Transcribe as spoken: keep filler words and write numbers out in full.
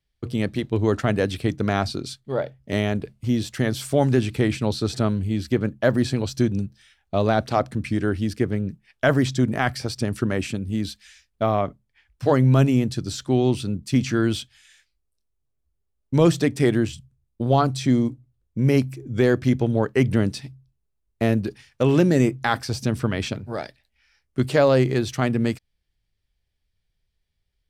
looking at people who are trying to educate the masses. Right. And he's transformed the educational system. He's given every single student a laptop computer. He's giving every student access to information. He's uh, pouring money into the schools and teachers. Most dictators want to make their people more ignorant and eliminate access to information. Right. Bukele is trying to make